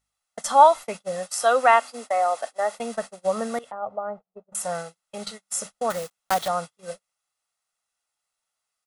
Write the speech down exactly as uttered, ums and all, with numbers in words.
A tall figure, so wrapped in veil that nothing but the womanly outline could be discerned, entered supported by John Hewett.